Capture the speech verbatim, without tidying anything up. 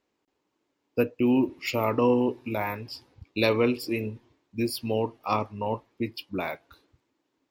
The two Shadowlands levels in this mode are not pitch black.